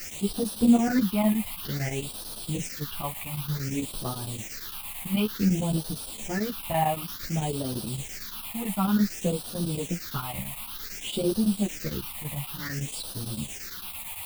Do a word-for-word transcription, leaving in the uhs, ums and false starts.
It has been our again astray, Mister Tulkinghorn replied, making one of his carriage bows to my lady, who was on a sofa near the fire, shading her face with a hand screen.